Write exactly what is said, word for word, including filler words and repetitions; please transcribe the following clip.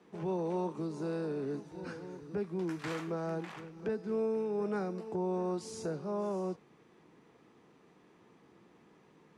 بغضت بگو به من بدونم قصه ها